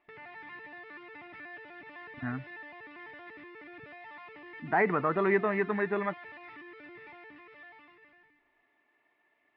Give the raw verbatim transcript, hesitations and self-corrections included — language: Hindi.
हाँ डाइट बताओ, चलो ये तो ये तो मुझे, चलो मैं